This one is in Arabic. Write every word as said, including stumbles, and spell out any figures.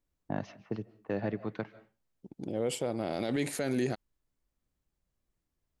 آه، سلسلة هاري بوتر. يا باشا انا انا بيك فان ليها.